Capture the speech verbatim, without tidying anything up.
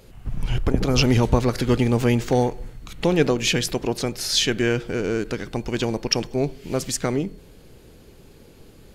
Panie trenerze, Michał Pawlak, Tygodnik Nowe Info. Kto nie dał dzisiaj sto procent z siebie, tak jak pan powiedział na początku, nazwiskami?